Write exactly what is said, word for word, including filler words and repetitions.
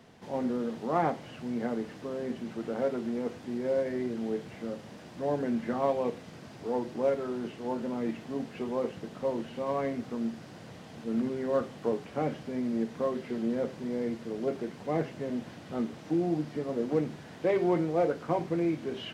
under wraps. We had experiences with the head of the F D A in which uh, Norman Jolliffe wrote letters, organized groups of us to co-sign from the New York protesting the approach of the F D A to the lipid question on the foods. You know, they wouldn't, they wouldn't let a company dis